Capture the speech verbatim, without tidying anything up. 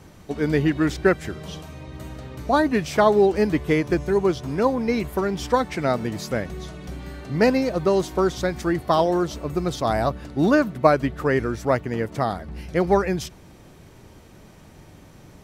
in the Hebrew Scriptures? Why did Shaul indicate that there was no need for instruction on these things? Many of those first century followers of the Messiah lived by the Creator's reckoning of time and were instructed